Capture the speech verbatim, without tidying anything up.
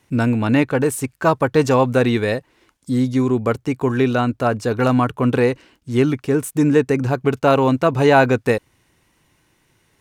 ನಂಗ್ ಮನೆ ಕಡೆ ಸಿಕ್ಕಾಪಟ್ಟೆ ಜವಾಬ್ದಾರಿ ಇವೆ, ಈಗ್ ಇವ್ರು ಬಡ್ತಿ ಕೊಡ್ಲಿಲ್ಲ ಅಂತ ಜಗಳ ಮಾಡ್ಕೊಂಡ್ರೆ ಎಲ್ಲ್ ಕೆಲ್ಸ್ದಿಂದ್ಲೇ ತೆಗ್ದ್ಹಾಕ್ಬಿಡ್ತಾರೋ ಅಂತ ಭಯ ಆಗತ್ತೆ.